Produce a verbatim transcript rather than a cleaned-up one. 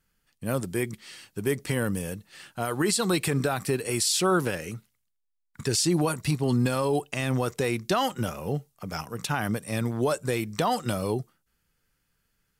you know, the big, the big pyramid, uh, recently conducted a survey to see what people know and what they don't know about retirement. And what they don't know